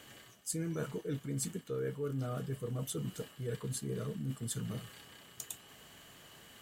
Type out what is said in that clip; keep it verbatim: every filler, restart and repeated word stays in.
Sin embargo, el príncipe todavía gobernaba de forma absoluta y era considerado muy conservador.